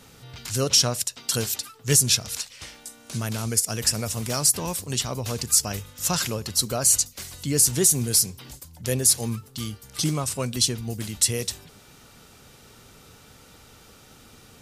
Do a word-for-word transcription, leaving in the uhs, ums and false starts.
Wirtschaft trifft Wissenschaft. Mein Name ist Alexander von Gersdorf und ich habe heute zwei Fachleute zu Gast, die es wissen müssen, wenn es um die klimafreundliche Mobilität